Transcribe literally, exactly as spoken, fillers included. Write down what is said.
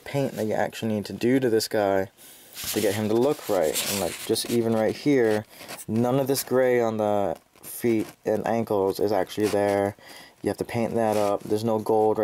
paint that you actually need to do to this guy to get him to look right. And like just even right here, none of this gray on the feet and ankles is actually there. You have to paint that up. There's no gold right